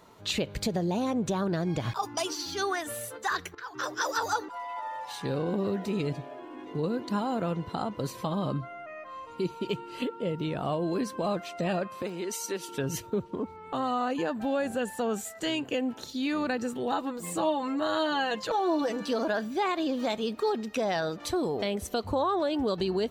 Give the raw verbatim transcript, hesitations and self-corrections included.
Trip to the land down under. Oh, my shoe is stuck. Ow, ow, ow, ow, ow. Sure did. Worked hard on Papa's farm. And he always watched out for his sisters. Oh, your boys are so stinking cute. I just love them so much. Oh, and you're a very, very good girl, too. Thanks for calling. We'll be with